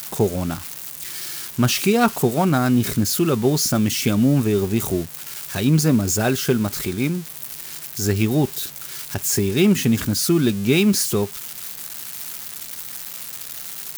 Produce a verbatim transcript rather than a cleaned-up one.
קורונה. משקיעי הקורונה נכנסו לבורסה משעמום והרוויחו. האם זה מזל של מתחילים? זהירות. הצעירים שנכנסו לגיימסטופ